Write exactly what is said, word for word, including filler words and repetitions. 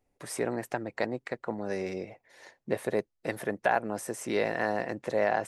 pusieron esta mecánica como de, de fre- enfrentar, no sé si eh, entre a